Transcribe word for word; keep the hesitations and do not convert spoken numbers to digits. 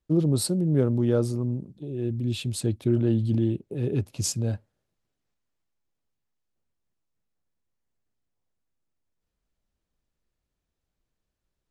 Katılır mısın bilmiyorum bu yazılım e, bilişim sektörüyle ilgili e, etkisine.